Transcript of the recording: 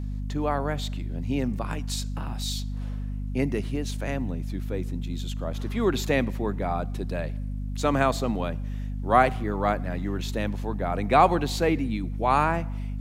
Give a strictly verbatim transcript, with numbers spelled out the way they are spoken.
to our rescue, and He invites us into His family through faith in Jesus Christ. If you were to stand before God today, somehow, some way, right here, right now, you were to stand before God, and God were to say to you, why